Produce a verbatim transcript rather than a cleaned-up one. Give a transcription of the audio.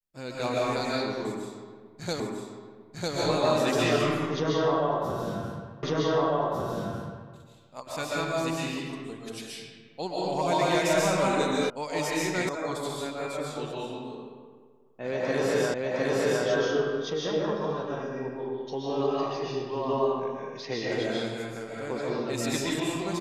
Evet, gardiyanlar kurt. Valla zeki. Abi sen tam zeki bir kurt böyle küçük. Oğlum o hale gelse var ya. O eskiden kostümlerden sonra bozuldu. Evet evet evet evet evet. Ya şu şeyden korkmadan bu kolları tek kişi bulan şeyler. Evet, evet, evet. O evet. zaman Eski buzuluk